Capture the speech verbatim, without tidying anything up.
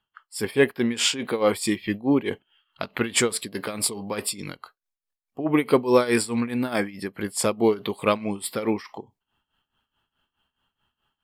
с эффектами шика во всей фигуре, от прически до концов ботинок. Публика была изумлена, видя пред собой эту хромую старушку.